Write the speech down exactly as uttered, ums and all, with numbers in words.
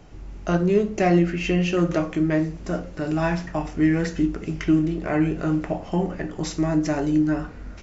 A New television Show documented The Lives of various People including Irene Ng Phek Hoong and Osman Zailani